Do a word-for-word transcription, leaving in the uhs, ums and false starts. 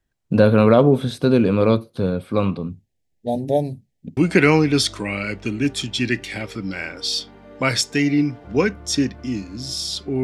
ده كانوا بيلعبوا في استاد الامارات آه، في لندن. لندن. We could only describe the liturgy to Catholic Mass by stating what it is or